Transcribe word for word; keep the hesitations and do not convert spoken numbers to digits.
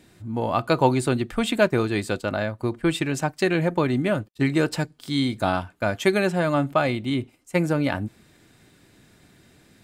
뭐 아까 거기서 이제 표시가 되어져 있었잖아요. 그 표시를 삭제를 해버리면 즐겨찾기가, 그러니까 최근에 사용한 파일이 생성이 안